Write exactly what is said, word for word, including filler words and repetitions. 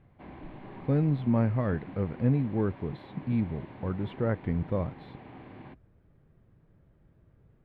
Cleanse my heart of any worthless, evil, or distracting thoughts.